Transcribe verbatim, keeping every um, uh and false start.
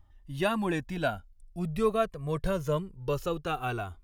यामुळे तिला उद्योगात मोठा जम बसवता आला.